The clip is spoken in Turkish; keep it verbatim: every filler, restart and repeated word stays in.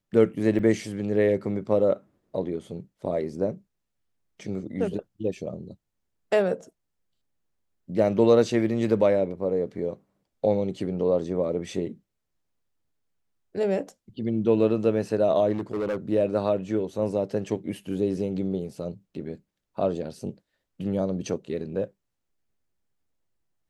dört yüz elli beş yüz bin liraya yakın bir para alıyorsun faizden. Çünkü yüzde Tabii. ya şu anda. Evet. Yani dolara çevirince de bayağı bir para yapıyor. on on iki bin dolar civarı bir şey. Evet. iki bin doları da mesela aylık olarak bir yerde harcıyor olsan zaten çok üst düzey zengin bir insan gibi harcarsın. Dünyanın birçok yerinde.